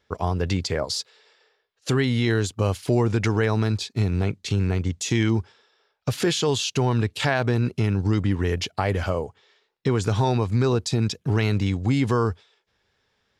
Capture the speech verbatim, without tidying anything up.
on the details. Three years before the derailment, in nineteen ninety-two, officials stormed a cabin in Ruby Ridge, Idaho. It was the home of militant Randy Weaver,